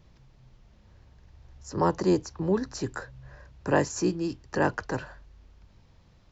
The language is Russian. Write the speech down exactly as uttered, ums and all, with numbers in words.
смотреть мультик про синий трактор